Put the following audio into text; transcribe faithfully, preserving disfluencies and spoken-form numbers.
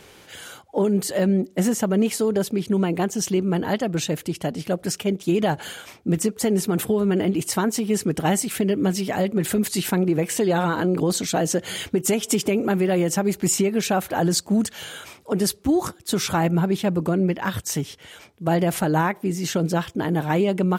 Und ähm, es ist aber nicht so, dass mich nur mein ganzes Leben mein Alter beschäftigt hat. Ich glaube, das kennt jeder. Mit siebzehn ist man froh, wenn man endlich zwanzig ist. Mit dreißig findet man sich alt. Mit fünfzig fangen die Wechseljahre an. Große Scheiße. Mit sechzig denkt man wieder, jetzt habe ich es bis hier geschafft, alles gut. Und das Buch zu schreiben habe ich ja begonnen mit achtzig, weil der Verlag, wie Sie schon sagten, eine Reihe gemacht